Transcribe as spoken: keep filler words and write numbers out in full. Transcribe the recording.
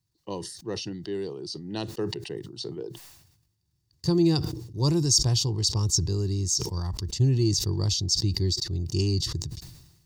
of Russian imperialism, not perpetrators of it. Coming up, what are the special responsibilities or opportunities for Russian speakers to engage with the